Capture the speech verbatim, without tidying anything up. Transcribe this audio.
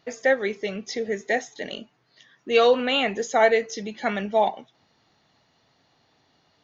everything to his destiny. The old man decided to become involved.